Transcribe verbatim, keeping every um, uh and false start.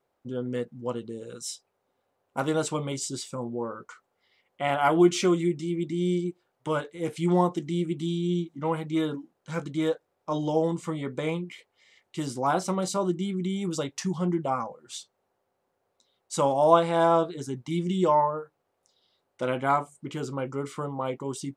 to admit what it is. I think that's what makes this film work. And I would show you a D V D, but if you want the D V D, you don't have to have to get a loan from your bank, because last time I saw the D V D it was like two hundred dollars. So all I have is a D V D R that I got because of my good friend Mike O C